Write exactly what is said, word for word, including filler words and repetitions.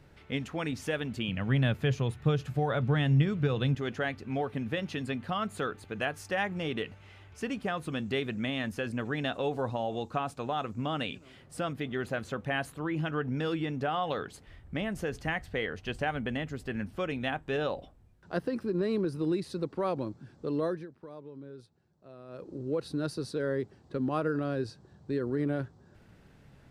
In twenty seventeen, arena officials pushed for a brand new building to attract more conventions and concerts, but that stagnated. City Councilman David Mann says an arena overhaul will cost a lot of money. Some figures have surpassed three hundred million dollars. Mann says taxpayers just haven't been interested in footing that bill. I think the name is the least of the problem. The larger problem is uh, what's necessary to modernize the arena.